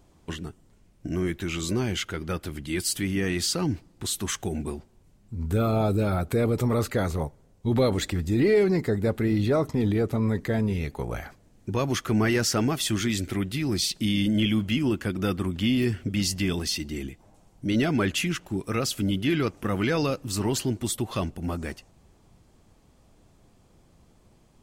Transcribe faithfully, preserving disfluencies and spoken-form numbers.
Можно. Ну и ты же знаешь, когда-то в детстве я и сам пастушком был. Да, да, ты об этом рассказывал. У бабушки в деревне, когда приезжал к ней летом на каникулы. Бабушка моя сама всю жизнь трудилась и не любила, когда другие без дела сидели. Меня, мальчишку, раз в неделю отправляла взрослым пастухам помогать.